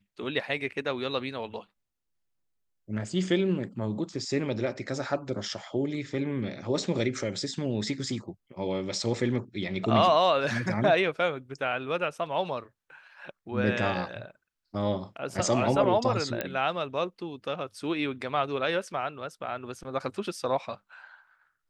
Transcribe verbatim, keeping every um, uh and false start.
تقول لي حاجه كده ويلا بينا والله. انا في فيلم موجود في السينما دلوقتي، كذا حد رشحهولي. فيلم هو اسمه غريب شويه بس اسمه سيكو سيكو. هو بس هو فيلم يعني كوميدي. اه اه. سمعت عنه؟ ايوه فاهمك، بتاع الواد عصام عمر و بتاع اه عصام عصام عمر عصام وطه عمر اللي دسوقي. عمل بالطو وطه دسوقي والجماعه دول. ايوه اسمع عنه، اسمع عنه بس ما دخلتوش الصراحه.